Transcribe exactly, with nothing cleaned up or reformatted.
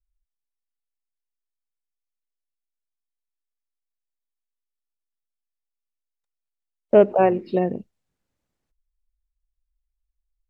Total, claro.